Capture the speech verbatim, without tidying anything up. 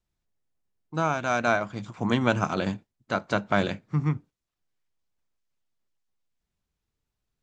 ได้ได้ได้โอเคครับผมไม่มีปัญหาเลยจัดจัดไปเลย